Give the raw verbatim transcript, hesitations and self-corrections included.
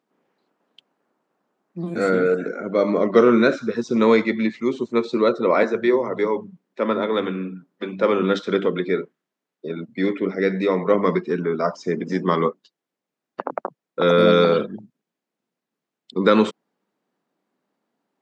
ماشي. آآ هابقى مأجّره للناس بحيث إن هو يجيب لي فلوس، وفي نفس الوقت لو عايز أبيعه هابيعه بتمن أغلى من من تمنه اللي أنا اشتريته قبل كده. البيوت والحاجات دي عمرها ما بتقل، بالعكس هي بتزيد مع الوقت. حلو آآ ده نُص